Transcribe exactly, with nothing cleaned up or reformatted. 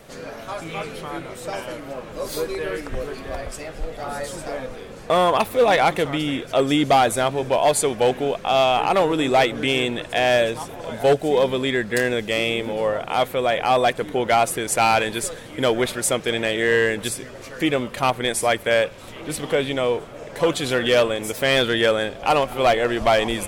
Um, I feel like I could be a lead by example, but also vocal. Uh, I don't really like being as vocal of a leader during the game, or I feel like I like to pull guys to the side and just, you know, whisper something in their ear and just feed them confidence like that. Just because, you know, coaches are yelling, the fans are yelling. I don't feel like everybody needs